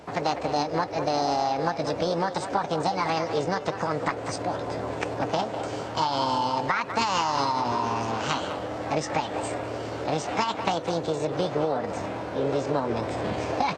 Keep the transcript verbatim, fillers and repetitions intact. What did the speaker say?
That the, the MotoGP, motorsport in general is not a contact sport, okay? Uh, but uh, respect. Respect, I think, is a big word in this moment.